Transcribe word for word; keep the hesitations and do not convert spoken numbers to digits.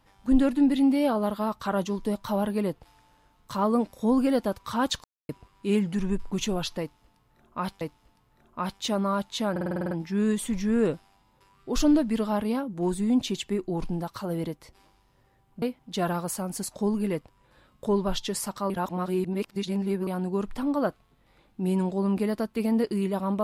Күндөрдүн биринде аларга кара жолтой кабар келет. Калың кол келатат, кач деп эл дүрбүп көчө баштайт. Ачайт. Аччан аччан, жөөсү жөө. Ошондо бир карыя боз үйүн чечпей ордунда кала берет. Жарагы сансыз кол келет. Кол башчы сакал рагмагы эмек деженлеби аны көрүп таң калат. Менин колум келатат дегенде ыйлаган